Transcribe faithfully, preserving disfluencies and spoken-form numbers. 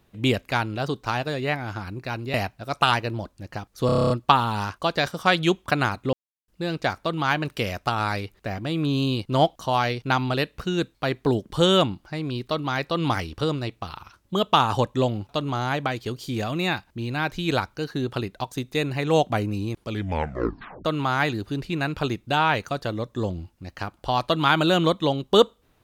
เบียดกันแล้วสุดท้ายก็จะแย่งอาหารกันแยกแล้วก็ตายกันหมดนะครับส่วนป่าก็จะค่อยๆยุบขนาดลงเนื่องจากต้นไม้มันแก่ตายแต่ไม่มีนกคอยนำเมล็ดพืชไปปลูกเพิ่มให้มีต้นไม้ต้นใหม่เพิ่มในป่าเมื่อป่าหดลงต้นไม้ใบเขียวๆเนี่ยมีหน้าที่หลักก็คือผลิตออกซิเจนให้โลกใบนี้ปริมาณต้นไม้หรือพื้นที่นั้นผลิตได้ก็จะลดลงนะครับพอต้นไม้มันเริ่มลดลงปุ๊บ